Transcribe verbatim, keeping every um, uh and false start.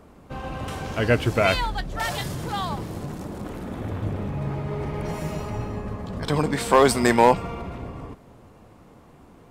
I got your back. I don't want to be frozen anymore.